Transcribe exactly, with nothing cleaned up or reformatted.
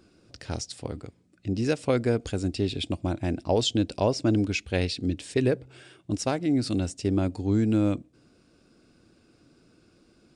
Podcast-Folge. In dieser Folge präsentiere ich euch nochmal einen Ausschnitt aus meinem Gespräch mit Philipp. Und zwar ging es um das Thema grüne